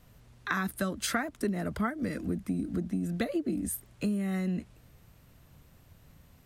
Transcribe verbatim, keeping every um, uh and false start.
I felt trapped in that apartment with the with these babies. And